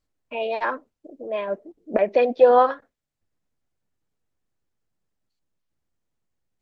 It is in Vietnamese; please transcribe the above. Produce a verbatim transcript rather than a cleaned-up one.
Hay á. Nào, bạn xem chưa?